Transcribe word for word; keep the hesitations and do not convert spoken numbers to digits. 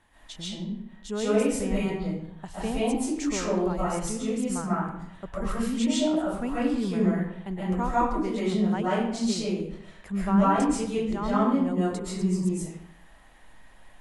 Joyous abandon, a fancy controlled by a studious mind, a profusion of quaint humor, and a proper division of light and shade, combined to give the dominant note to his music.